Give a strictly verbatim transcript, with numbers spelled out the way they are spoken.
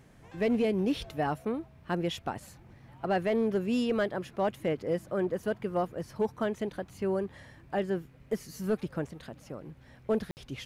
Wenn wir nicht werfen, haben wir Spaß. Aber wenn so wie jemand am Sportfeld ist und es wird geworfen, ist Hochkonzentration, also es ist wirklich Konzentration und richtig